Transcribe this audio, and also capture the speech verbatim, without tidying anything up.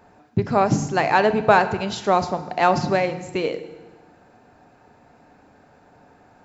because like other people are taking straws from elsewhere instead.